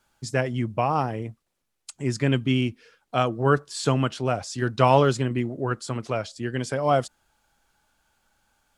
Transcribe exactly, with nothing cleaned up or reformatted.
that you buy is going to be uh, worth so much less. Your dollar is going to be worth so much less. So you're going to say, oh, I have